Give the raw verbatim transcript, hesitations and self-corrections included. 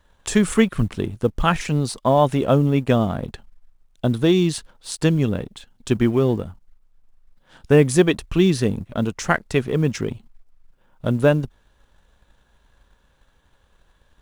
Too frequently the passions are the only guide, and these stimulate to bewilder. They exhibit pleasing and attractive imagery, and then